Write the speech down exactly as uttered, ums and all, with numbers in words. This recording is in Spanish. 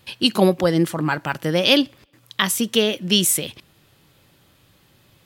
y cómo pueden formar parte de él. Así que dice: